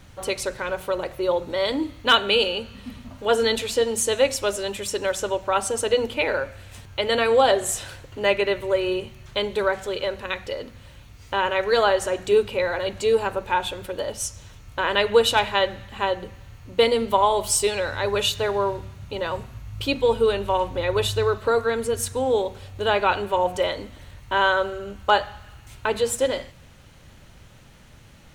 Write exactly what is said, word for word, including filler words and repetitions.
Politics are kind of for like the old men, not me. Wasn't interested in civics, wasn't interested in our civil process. I didn't care. And then I was negatively and directly impacted. Uh, and I realized I do care and I do have a passion for this. Uh, and I wish I had, had been involved sooner. I wish there were, you know, people who involved me. I wish there were programs at school that I got involved in. Um, but I just didn't.